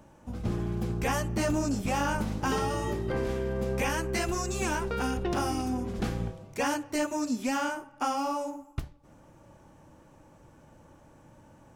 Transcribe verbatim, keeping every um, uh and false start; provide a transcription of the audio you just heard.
Cantemunia, oh. Cantemunia, oh, oh. Cantemunia, oh.